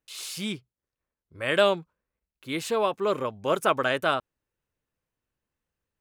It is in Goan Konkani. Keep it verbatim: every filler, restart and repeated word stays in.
शी! मॅडम, केशव आपलो रब्बर चाबडायता.